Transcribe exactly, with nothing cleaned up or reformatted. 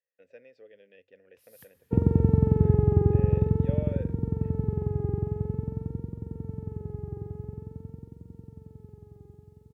Sen insåg jag nu när jag gick igenom listan att den inte fanns. Jag...